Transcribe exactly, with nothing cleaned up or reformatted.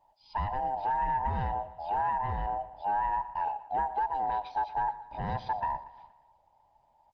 What makes this work possible?